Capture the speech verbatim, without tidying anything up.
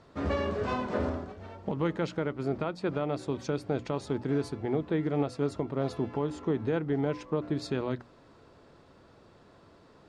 Odbojkaška reprezentacija danas od šesnaest časova i trideset minuta igra na svetskom prvenstvu u Poljskoj derbi meč protiv Selekta.